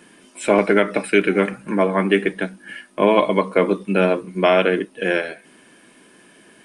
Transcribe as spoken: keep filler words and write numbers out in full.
Саҕатыгар, тахсыытыгар балаҕан диэкиттэн: «Оо, абаккабыт да баар эбит ээ»